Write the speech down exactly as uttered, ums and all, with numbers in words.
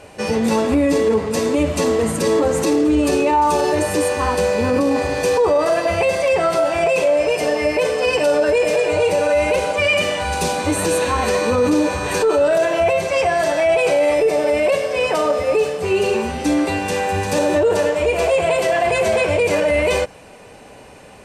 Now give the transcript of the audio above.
The more you look different, the close to me. Oh, this is how you. Oh, lady, oh, lady, lady, oh, lady, lady. This is how you. Oh, lady, oh, lady, lady, oh, lady. Oh, lady, lady, lady.